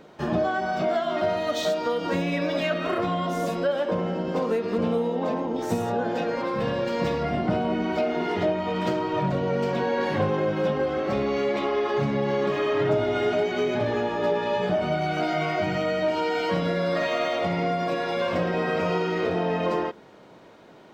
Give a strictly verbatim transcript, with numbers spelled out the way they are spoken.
Потому что ты мне просто улыбнулся.